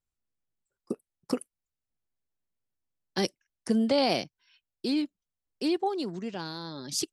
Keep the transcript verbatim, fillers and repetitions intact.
그, 그, 아니, 근데, 일, 일본이 우리랑